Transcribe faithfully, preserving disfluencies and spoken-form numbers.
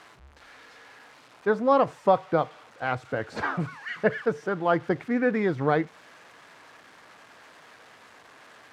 There's a lot of fucked up aspects of this, and like the community is right